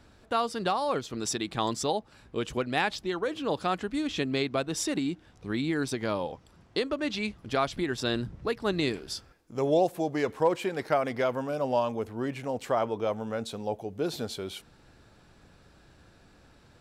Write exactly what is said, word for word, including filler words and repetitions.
thousand dollars from the City Council, which would match the original contribution made by the city three years ago. In Bemidji, Josh Peterson, Lakeland News. The Wolf will be approaching the county government along with regional tribal governments and local businesses.